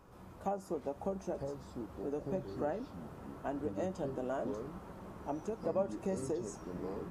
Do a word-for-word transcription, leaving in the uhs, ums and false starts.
cancelled the contract with OPEC Prime and re-entered the land. I'm talking about cases